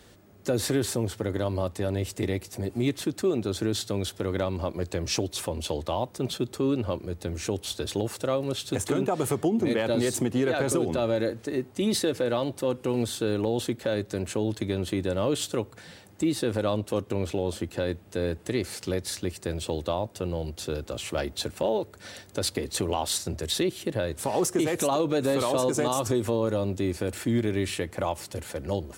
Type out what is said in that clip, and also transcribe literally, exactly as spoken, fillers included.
Das Rüstungsprogramm hat ja nicht direkt mit mir zu tun. Das Rüstungsprogramm hat mit dem Schutz von Soldaten zu tun, hat mit dem Schutz des Luftraumes zu es tun. Es könnte aber verbunden werden das, jetzt mit Ihrer ja, Person. Gut, aber diese Verantwortungslosigkeit, entschuldigen Sie den Ausdruck, diese Verantwortungslosigkeit äh, trifft letztlich den Soldaten und äh, das Schweizer Volk. Das geht zulasten der Sicherheit. Ich glaube deshalb nach wie vor an die verführerische Kraft der Vernunft.